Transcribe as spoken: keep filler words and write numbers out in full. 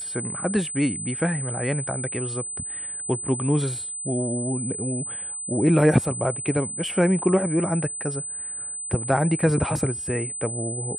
بس محدش بي بيفهم العيان انت عندك ايه بالظبط، والبروجنوزز و... و... وايه اللي هيحصل بعد كده، مش فاهمين. كل واحد بيقول عندك كذا، طب ده عندي كذا، ده حصل ازاي؟ طب و...